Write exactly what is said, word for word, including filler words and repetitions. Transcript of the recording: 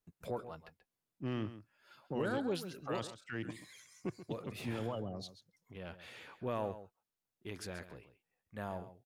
Portland. Mm. Where well, was, was across the street? What, you know, White House. Yeah. Well, exactly. Now,